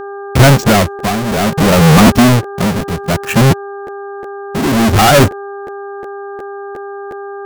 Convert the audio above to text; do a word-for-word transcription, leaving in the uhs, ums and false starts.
Canst thou find out the Almighty unto perfection? He is high